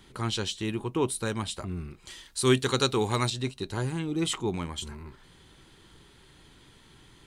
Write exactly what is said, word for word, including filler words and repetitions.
感謝していることを伝えました、うん、そういった方とお話できて大変嬉しく思いました、うん